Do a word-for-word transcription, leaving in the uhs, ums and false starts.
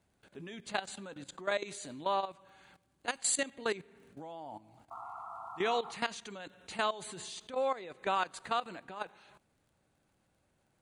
The New Testament is grace and love. That's simply wrong. The Old Testament tells the story of God's covenant. God